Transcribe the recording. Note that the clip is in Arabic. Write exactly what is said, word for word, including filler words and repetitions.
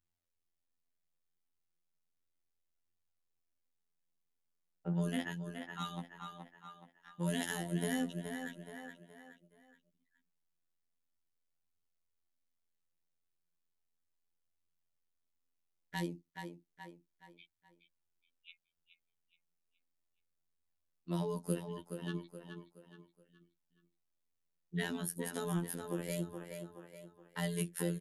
ايوه ايوه ايوه ايوه. ما هو كل كل لا، مذكور طبعا في القرآن. قال لك في